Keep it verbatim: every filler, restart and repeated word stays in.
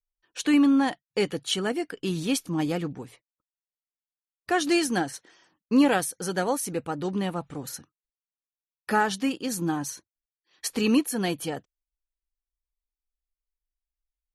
что именно этот человек и есть моя любовь. Каждый из нас не раз задавал себе подобные вопросы. Каждый из нас стремится найти ответ